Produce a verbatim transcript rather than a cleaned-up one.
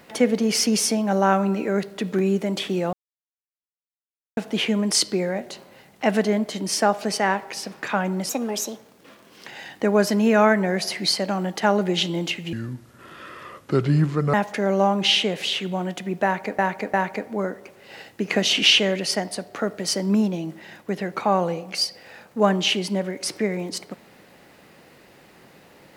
Activity ceasing, allowing the earth to breathe and heal. Of the human spirit, evident in selfless acts of kindness and mercy. There was an E R nurse who said on a television interview that even after a long shift, she wanted to be back at back at back at work because she shared a sense of purpose and meaning with her colleagues, one she's never experienced before.